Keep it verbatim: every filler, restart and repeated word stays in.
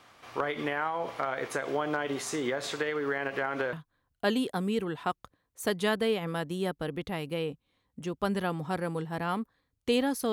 Right now, uh, it's at one ninety C. Yesterday we ran it down to Ali अमीर उल हक सज्जादा-ए-इमादिया पर बिठाए गए, जो पंद्रह मुहर्रम उल हराम तेरह सौ